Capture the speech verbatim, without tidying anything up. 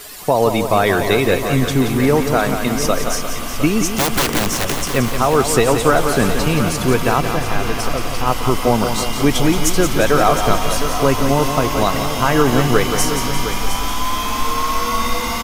quality buyer data into real-time insights. These deeper insights empower sales reps and teams to adopt the habits of top performers, which leads to better outcomes, like more pipeline, higher win rates.